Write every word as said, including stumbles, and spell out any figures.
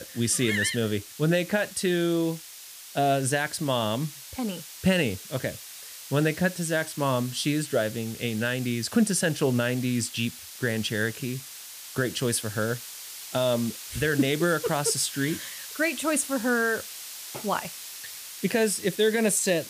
we see in this movie. When they cut to uh, Zach's mom. Penny. Penny, okay. When they cut to Zach's mom, she is driving a nineties, quintessential nineties Jeep Grand Cherokee. Great choice for her. Um, their neighbor across the street. Great choice for her. Why? Because if they're going to sit